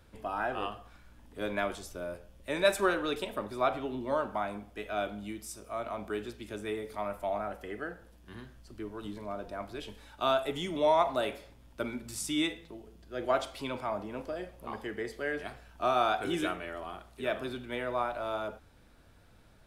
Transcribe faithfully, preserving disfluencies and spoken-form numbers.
Five, uh-huh. or, and that was just a, and that's where it really came from, because a lot of people weren't buying uh, mutes on, on bridges because they had kind of fallen out of favor. Mm-hmm. So people were using a lot of down position. Uh, if you want like the to see it, like watch Pino Palladino play, one of oh. my favorite bass players. Yeah, uh, plays he's with John Mayer a lot. Yeah, know. plays with Mayer a lot. Uh,